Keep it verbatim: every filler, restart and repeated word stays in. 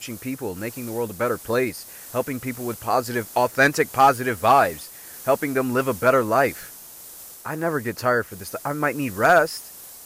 people, making the world a better place, helping people with positive, authentic, positive vibes, helping them live a better life. I never get tired for this. I might need rest.